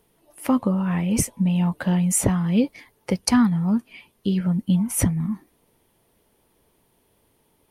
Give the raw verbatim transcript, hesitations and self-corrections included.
Fog or ice may occur inside the tunnel even in summer.